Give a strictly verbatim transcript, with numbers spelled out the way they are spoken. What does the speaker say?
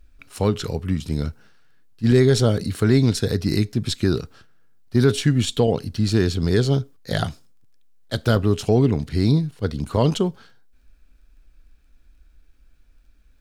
folks oplysninger. De lægger sig i forlængelse af de ægte beskeder. Det, der typisk står i disse sms'er, er, at der er blevet trukket nogle penge fra din konto,